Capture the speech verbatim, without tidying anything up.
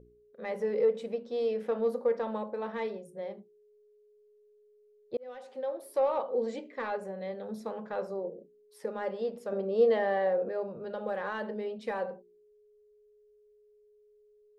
Mas eu, eu tive que, o famoso cortar o mal pela raiz, né? E eu acho que não só os de casa, né? Não só no caso, seu marido, sua menina, meu, meu namorado, meu enteado.